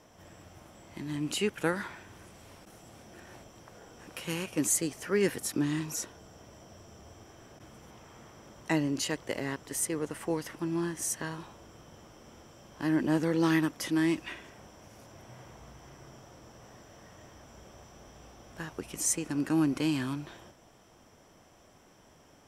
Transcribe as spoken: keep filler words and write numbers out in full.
And then Jupiter. Okay, I can see three of its moons. I didn't check the app to see where the fourth one was, so I don't know their lineup tonight. But we can see them going down.